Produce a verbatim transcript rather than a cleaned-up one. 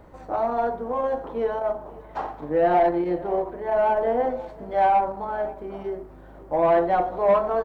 Aduokie, vėlydų plėlės nematys, o ne plonos